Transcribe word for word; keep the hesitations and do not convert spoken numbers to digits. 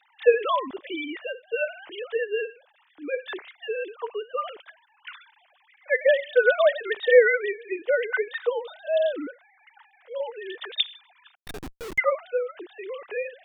selon the piece and the realism, motor of the sun. Okay, so the lighting material is, is very critical. Um, all is just drop them and see what it is.